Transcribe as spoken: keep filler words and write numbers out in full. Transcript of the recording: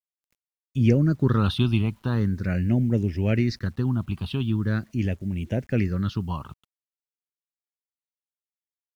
Hi ha una correlació directa entre el nombre d'usuaris que té una aplicació lliure i la comunitat que li dóna suport.